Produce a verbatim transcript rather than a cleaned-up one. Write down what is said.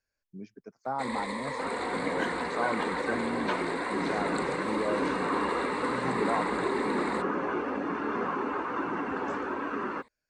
مش بتتفاعل مع الناس التفاعل الإنساني والمشاعر الإنسانية بيحبوا بعض.